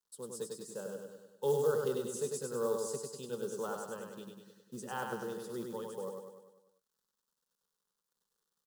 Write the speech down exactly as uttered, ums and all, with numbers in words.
one sixty-seven. Over, hitting six in a row, sixteen of his last nineteen. He's averaging three point four.